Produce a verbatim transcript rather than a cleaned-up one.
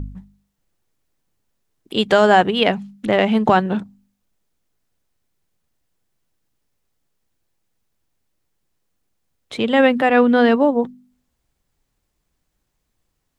Y todavía, de vez en cuando. Sí le ven cara a uno de bobo.